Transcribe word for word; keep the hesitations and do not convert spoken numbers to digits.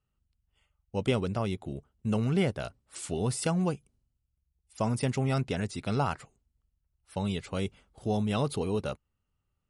我便闻到一股浓烈的佛香味。房间中央点着几根蜡烛，风一吹，火苗左右的